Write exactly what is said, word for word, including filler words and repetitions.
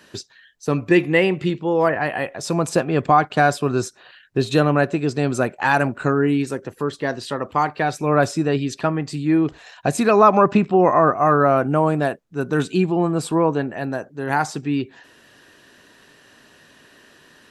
some big name people. I, I, I someone sent me a podcast where this this gentleman, I think his name is like Adam Curry. He's like the first guy to start a podcast. Lord, I see that he's coming to you. I see that a lot more people are are uh, knowing that that there's evil in this world, and and that there has to be